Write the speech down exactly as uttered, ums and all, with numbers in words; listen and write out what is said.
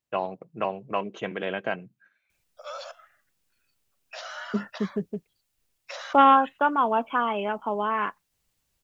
ดองดองดองเค็มไปเลยแล้วกันก็ก็มองว่าใช่ก็เพราะว่า